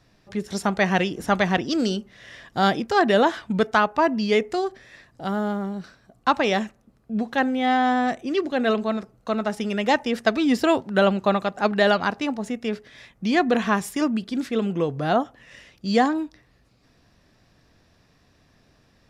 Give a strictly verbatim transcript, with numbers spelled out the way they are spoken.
Peter sampai hari sampai hari ini uh, itu adalah betapa dia itu uh, apa ya, bukannya ini bukan dalam konotasi negatif, tapi justru dalam konot dalam arti yang positif. Dia berhasil bikin film global yang